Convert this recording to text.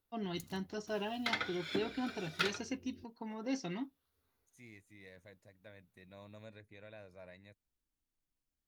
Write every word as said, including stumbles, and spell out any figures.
no hay tantas arañas, pero creo que no te refieres a ese tipo como de eso, ¿no? Sí, sí, efa- exactamente. No, no me refiero a las arañas